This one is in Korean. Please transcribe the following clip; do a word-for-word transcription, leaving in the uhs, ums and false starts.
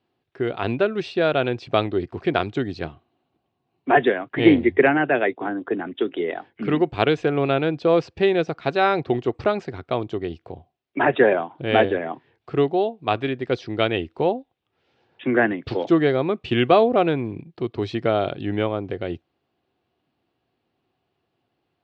그 안달루시아라는 지방도 있고 그게 남쪽이죠. 맞아요. 그게 예. 이제 그라나다가 있고 하는 그 남쪽이에요. 그리고 음. 바르셀로나는 저 스페인에서 가장 동쪽 프랑스 가까운 쪽에 있고. 맞아요. 예. 맞아요. 그리고 마드리드가 중간에 있고. 중간에 있고. 북쪽에 가면 빌바오라는 또 도시가 유명한 데가 있고.